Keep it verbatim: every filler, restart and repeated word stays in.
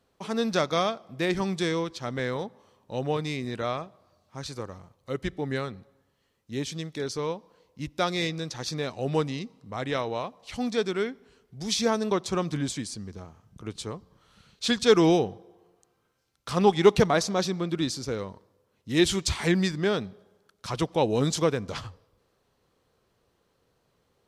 하는 자가 내 형제요 자매요 어머니이니라 하시더라. 얼핏 보면 예수님께서 이 땅에 있는 자신의 어머니 마리아와 형제들을 무시하는 것처럼 들릴 수 있습니다. 그렇죠? 실제로 간혹 이렇게 말씀하시는 분들이 있으세요. 예수 잘 믿으면 가족과 원수가 된다.